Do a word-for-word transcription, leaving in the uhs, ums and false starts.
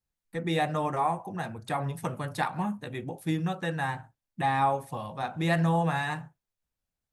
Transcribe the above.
Cái piano đó cũng là một trong những phần quan trọng á, tại vì bộ phim nó tên là Đào phở và piano mà.